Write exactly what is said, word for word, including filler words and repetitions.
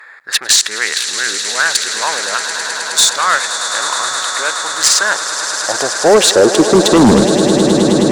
This mysterious mood lasted long enough to start him on his dreadful descent, and to force him to continue.